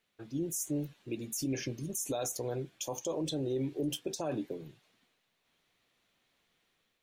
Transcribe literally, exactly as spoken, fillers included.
Diensten, medizinischen Dienstleistungen, Tochterunternehmen und Beteiligungen.